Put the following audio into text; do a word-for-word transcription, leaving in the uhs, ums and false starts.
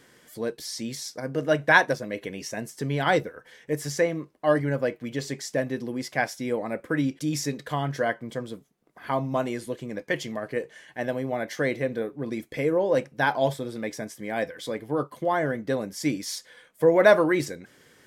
flip Cease, but like that doesn't make any sense to me either. It's the same argument of like we just extended Luis Castillo on a pretty decent contract in terms of how money is looking in the pitching market, and then we want to trade him to relieve payroll. Like that also doesn't make sense to me either. So like if we're acquiring Dylan Cease for whatever reason,